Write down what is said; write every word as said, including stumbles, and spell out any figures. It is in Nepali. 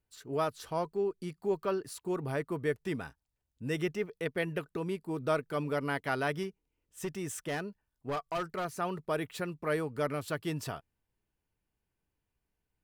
पाँच वा छको इक्वोकल स्कोर भएको व्यक्तिमा नेगेटिभ एपेन्डेक्टोमीको दर कम गर्नाका लागि सिटी स्क्यान वा अल्ट्रासाउन्ड परीक्षण प्रयोग गर्न सकिन्छ।